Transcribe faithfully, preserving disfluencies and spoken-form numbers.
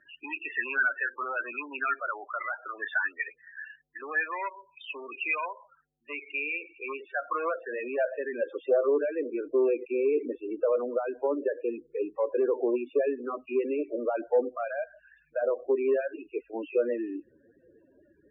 y que se le iban a hacer pruebas de luminol para buscar rastros de sangre. Luego surgió de que esa prueba se debía hacer en la sociedad rural en virtud de que necesitaban un galpón, ya que el, el potrero judicial no tiene un galpón para dar oscuridad y que funcione el